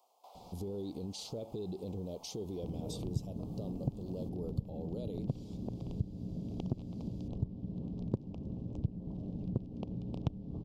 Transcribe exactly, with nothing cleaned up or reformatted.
very intrepid internet trivia masters hadn't done the legwork already.